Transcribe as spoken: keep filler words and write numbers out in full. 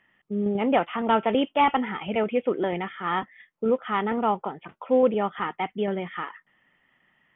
งั้นเดี๋ยวทางเราจะรีบแก้ปัญหาให้เร็วที่สุดเลยนะคะคุณลูกค้านั่งรอก่อนสักครู่เดียวค่ะแป๊บเดียวเลยค่ะ